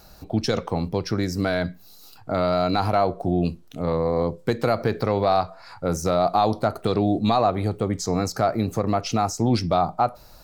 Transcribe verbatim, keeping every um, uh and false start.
Kučerkom. Počuli sme nahrávku Petra Petrova z auta, ktorú mala vyhotoviť Slovenská informačná služba. A